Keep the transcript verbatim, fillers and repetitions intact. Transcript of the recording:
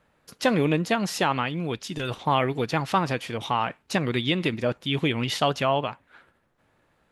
酱油能这样下吗？因为我记得的话，如果这样放下去的话，酱油的烟点比较低，会容易烧焦吧？